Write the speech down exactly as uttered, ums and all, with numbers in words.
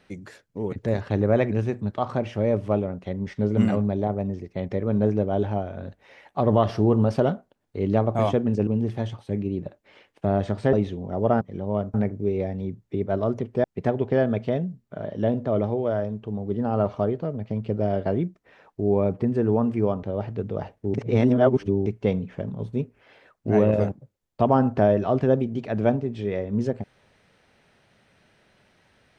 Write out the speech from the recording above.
قول. انت خلي بالك نزلت متأخر شوية في فالورانت، يعني مش نازلة من أول امم. ما اللعبة نزلت، يعني تقريبا نازلة بقالها أربع شهور مثلا. اللعبة كل شوية اه. بينزل بينزل فيها شخصيات جديدة. فشخصية ايزو عبارة عن اللي هو انك بي- يعني بيبقى الالت بتاعك بتاخده كده المكان، آه، لا انت ولا هو، انتوا موجودين على الخريطة مكان كده غريب. وبتنزل واحد في واحد، واحد ضد واحد، يعني ما يبقوش التاني، فاهم قصدي؟ ايوه فاهم. وطبعا انت الالت ده بيديك ادفانتج، ميزة